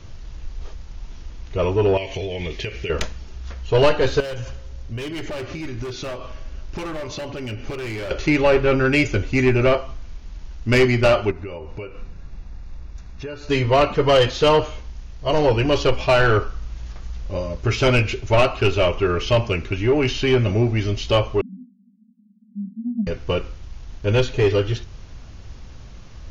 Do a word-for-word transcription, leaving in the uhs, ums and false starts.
Got a little offal on the tip there. So like I said, maybe if I heated this up, put it on something and put a uh, tea light underneath and heated it up, maybe that would go. But just the vodka by itself, I don't know, they must have higher uh, percentage vodkas out there or something, because you always see in the movies and stuff with it, but in this case I just